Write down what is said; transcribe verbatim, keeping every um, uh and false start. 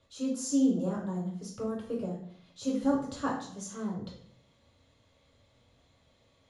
She had seen the outline of his broad figure. She had felt the touch of his hand.